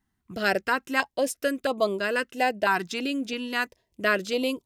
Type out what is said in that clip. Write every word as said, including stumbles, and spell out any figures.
भारतांतल्या अस्तंत बंगालांतल्या दार्जिलिंग जिल्ह्यांत दार्जिलिंग